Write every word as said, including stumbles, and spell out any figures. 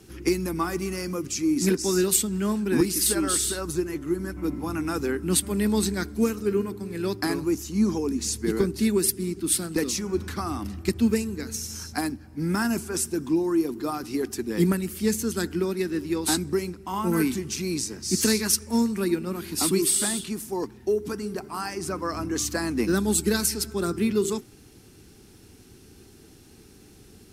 In the mighty name of Jesus, en el poderoso nombre de we Jesús, set ourselves in agreement with one another, nos ponemos en acuerdo el uno con el otro, and with you, Holy Spirit, y contigo, Espíritu Santo, that you would come, que tú vengas, and manifest the glory of God here today, y manifiestes la gloria de Dios, and bring honor hoy, to Jesus, y traigas honra y honor a Jesús. And we thank you for opening the eyes of our understanding. Le damos gracias por abrir los ojos